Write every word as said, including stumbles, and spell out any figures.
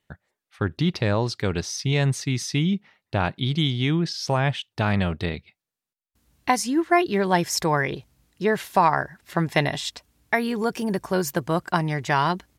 For details, go to cncc.edu slash dinodig. As you write your life story, you're far from finished. Are you looking to close the book on your job?